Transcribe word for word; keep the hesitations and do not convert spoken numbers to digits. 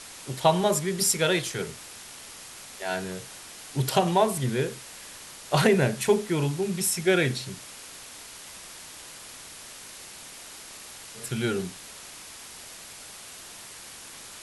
utanmaz gibi bir sigara içiyorum. Yani utanmaz gibi aynen çok yoruldum bir sigara içeyim. Hatırlıyorum.